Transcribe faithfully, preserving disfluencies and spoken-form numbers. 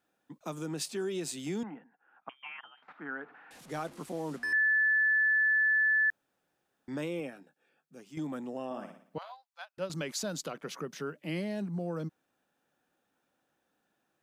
of the mysterious union of the Spirit, God performed man, the human line. Well, that does make sense, Doctor Scripture, and more